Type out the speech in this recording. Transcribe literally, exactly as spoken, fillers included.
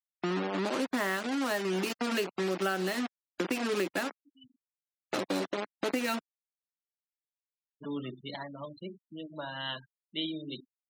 mỗi tháng mình đi du lịch một lần đấy, tôi thích du lịch lắm. Cậu có, có, có thích không? Du lịch thì ai mà không thích, nhưng mà đi du lịch